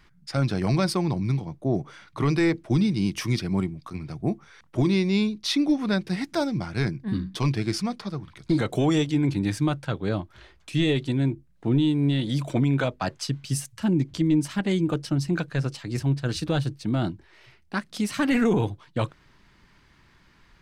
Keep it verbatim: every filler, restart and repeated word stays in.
사연자 연관성은 없는 것 같고 그런데 본인이 중이 제 머리 못 깎는다고 본인이 친구분한테 했다는 말은 음. 전 되게 스마트하다고 느꼈어요. 그러니까 그 얘기는 굉장히 스마트하고요. 뒤에 얘기는 본인의 이 고민과 마치 비슷한 느낌인 사례인 것처럼 생각해서 자기 성찰을 시도하셨지만 딱히 사례로 역